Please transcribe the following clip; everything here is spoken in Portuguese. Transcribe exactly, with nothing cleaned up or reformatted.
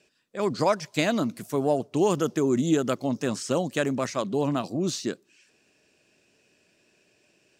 É o George Kennan, que foi o autor da teoria da contenção, que era embaixador na Rússia.